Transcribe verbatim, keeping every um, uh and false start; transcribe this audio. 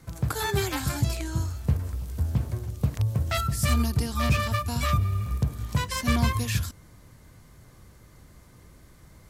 Comme à la radio. Ça ne dérangera pas. Ça n'empêchera